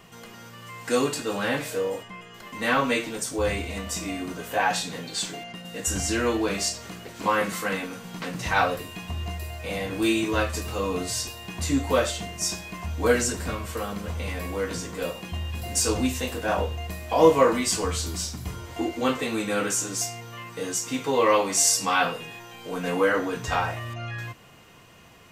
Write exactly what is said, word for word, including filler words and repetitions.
go to the landfill, now making its way into the fashion industry. It's a zero waste mind frame mentality. And we like to pose two questions. Where does it come from and where does it go? And so we think about all of our resources. One thing we notice is, is people are always smiling when they wear a wood tie.